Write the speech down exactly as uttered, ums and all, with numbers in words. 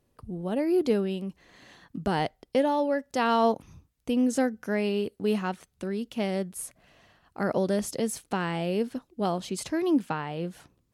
what are you doing? But it all worked out. Things are great. We have three kids. Our oldest is five. Well, she's turning five.